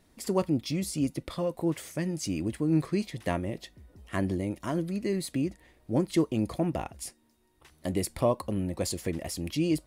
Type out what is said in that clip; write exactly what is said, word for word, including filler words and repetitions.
Next to weapon Juicy is the perk called Frenzy, which will increase your damage, handling and reload speed once you're in combat. And this perk on an aggressive framed S M G is